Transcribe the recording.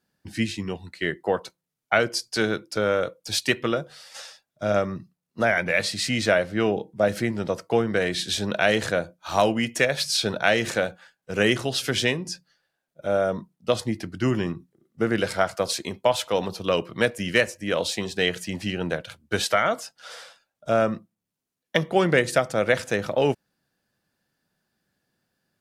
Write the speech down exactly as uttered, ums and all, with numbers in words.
visie nog een keer kort uit te, te, te stippelen. Um, nou ja, de S E C zei van, joh, wij vinden dat Coinbase zijn eigen Howey-test, zijn eigen regels verzint. Um, dat is niet de bedoeling. We willen graag dat ze in pas komen te lopen met die wet die al sinds negentien vierendertig bestaat. Um, en Coinbase staat daar recht tegenover.